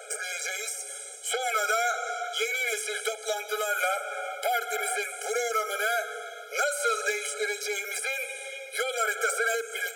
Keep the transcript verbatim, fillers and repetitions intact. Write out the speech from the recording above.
Sonra da yeni nesil toplantılarla partimizin programını nasıl değiştireceğimizin yol haritasını hep birlikte